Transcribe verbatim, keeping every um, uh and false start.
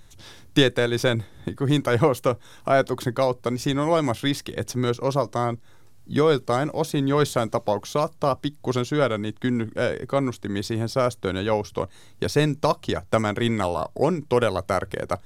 tieteellisen niin hintajoustoajatuksen kautta, niin siinä on olemassa riski, että se myös osaltaan joiltain osin joissain tapauksissa saattaa pikkusen syödä niitä kynny, äh, kannustimia siihen säästöön ja joustoon. Ja sen takia tämän rinnalla on todella tärkeää